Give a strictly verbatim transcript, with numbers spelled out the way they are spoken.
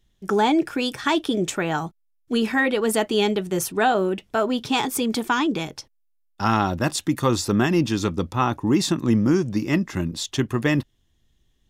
Glen Creek Hiking Trail. We heard it was at the end of this road, but we can't seem to find it. Ah, that's because the managers of the park recently moved the entrance to prevent